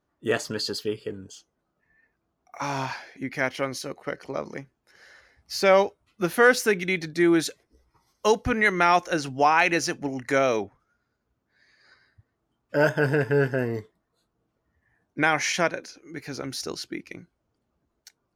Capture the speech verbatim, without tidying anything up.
Yes, Mister Speakins. Ah, you catch on so quick. Lovely. So the first thing you need to do is open your mouth as wide as it will go. Now shut it, because I'm still speaking.